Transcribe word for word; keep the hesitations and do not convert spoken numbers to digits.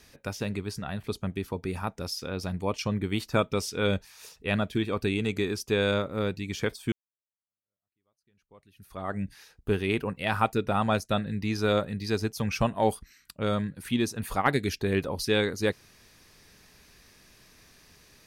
dass er einen gewissen Einfluss beim B V B hat, dass äh, sein Wort schon Gewicht hat, dass äh, er natürlich auch derjenige ist, der äh, die Geschäftsführung in sportlichen Fragen berät, und er hatte damals dann in dieser, in dieser Sitzung schon auch ähm, vieles in Frage gestellt, auch sehr, sehr